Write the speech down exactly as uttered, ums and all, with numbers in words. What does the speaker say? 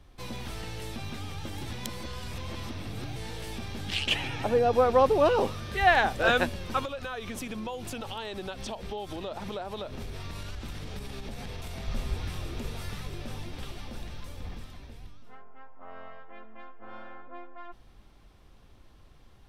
I think that worked rather well. Yeah. Um, have a look now. You can see the molten iron in that top bauble. Look, have a look, have a look.